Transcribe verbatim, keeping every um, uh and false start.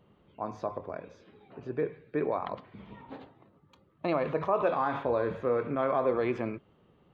on soccer players. It's a bit bit wild. Anyway, the club that I follow, for no other reason